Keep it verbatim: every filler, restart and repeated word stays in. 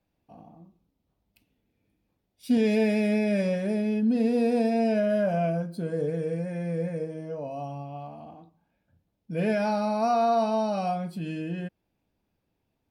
啊，熄灭罪恶，亮起